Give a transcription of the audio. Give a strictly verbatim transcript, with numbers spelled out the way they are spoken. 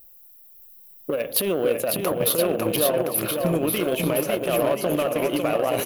对，这个我也赞同，所以我们就要努力的去买彩票，然后中到这个一百万。